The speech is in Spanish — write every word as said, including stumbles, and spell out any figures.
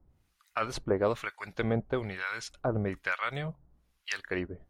Ha desplegado frecuentemente unidades al Mediterráneo y el Caribe.